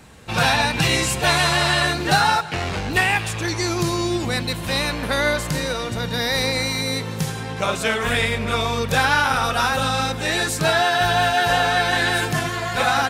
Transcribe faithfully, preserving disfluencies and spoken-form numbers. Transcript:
Gladly stand up next to you and defend her still today. 'Cause there ain't no doubt I love this land. God